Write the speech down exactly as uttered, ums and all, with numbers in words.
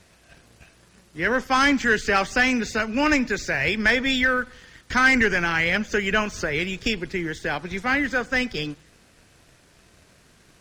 You ever find yourself saying to some, wanting to say, maybe you're kinder than I am, so you don't say it, you keep it to yourself, but you find yourself thinking,